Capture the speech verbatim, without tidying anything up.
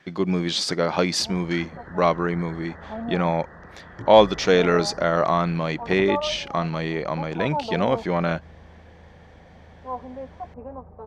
A good movie is just like a heist movie, robbery movie. You know, all the trailers are on my page, on my on my link. You know, if you wanna.